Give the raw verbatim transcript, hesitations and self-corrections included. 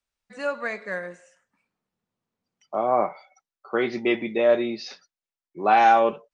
Deal breakers. Ah, crazy baby daddies, loud,